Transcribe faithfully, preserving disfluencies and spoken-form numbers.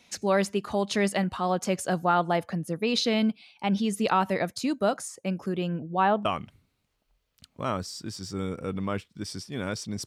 explores the cultures and politics of wildlife conservation, and he's the author of two books, including Wild... Done. Wow, this is a, an emotion. This is, you know, it's an